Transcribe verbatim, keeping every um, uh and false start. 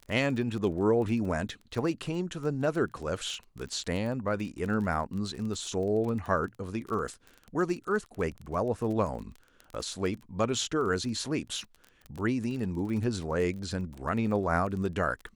And into the world he went, till he came to the nether cliffs that stand by the inner mountains in the soul and heart of the earth, where the earthquake dwelleth alone, asleep but astir as he sleeps, breathing and moving his legs and grunting aloud in the dark.